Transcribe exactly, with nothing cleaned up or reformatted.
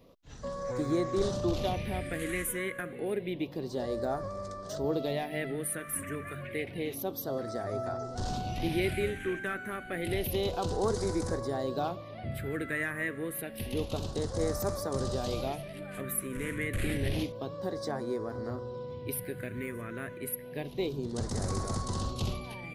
तो ये दिल टूटा था पहले से, अब और भी बिखर जाएगा। छोड़ गया है वो शख्स जो कहते थे सब संवर जाएगा। कि ये दिल टूटा था पहले से, अब और भी बिखर जाएगा। छोड़ गया है वो शख्स जो कहते थे सब संवर जाएगा। अब सीने में दिल नहीं पत्थर चाहिए, वरना इश्क करने वाला इश्क करते ही मर जाएगा।